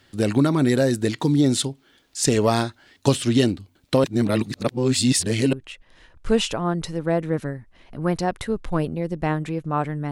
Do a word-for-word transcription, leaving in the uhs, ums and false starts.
De alguna manera, desde el comienzo, se va construyendo. Pushed on to the Red River and went up to a point near the boundary of modern